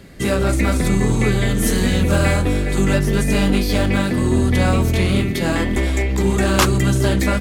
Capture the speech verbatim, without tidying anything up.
Ja, was machst du in Silber? Du rappst bisher nicht einmal gut auf dem Takt. Bruder, du bist einfach